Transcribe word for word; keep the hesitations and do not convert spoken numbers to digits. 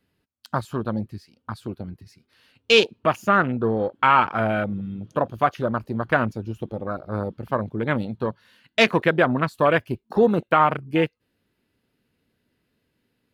Assolutamente sì, assolutamente sì. E passando a, ehm, Troppo facile amarti in vacanza, giusto per, ehm, per fare un collegamento, ecco che abbiamo una storia che come target